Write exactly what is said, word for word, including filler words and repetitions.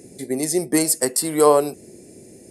Feminism-based Ethereum